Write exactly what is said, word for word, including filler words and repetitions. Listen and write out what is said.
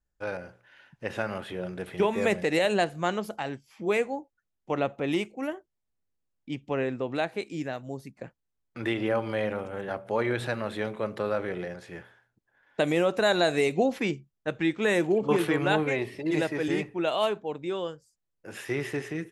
esa, esa noción, Yo definitivamente. metería las manos al fuego por la película y por el doblaje y la música. Diría Homero, eh, apoyo esa noción con toda violencia. También otra, la de Goofy, la película de Goofy, el Goofy Movie, doblaje y sí, la sí, sí. película. Ay, por Dios. Sí, sí, sí.